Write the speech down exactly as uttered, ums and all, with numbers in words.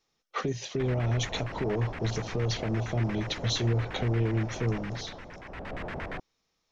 Prithviraj Kapoor was the first from the family to pursue a career in films.